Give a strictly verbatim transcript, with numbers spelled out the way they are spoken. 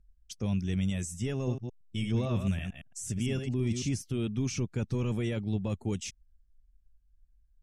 что он для меня сделал, и главное, светлую чистую душу которого я глубоко чту.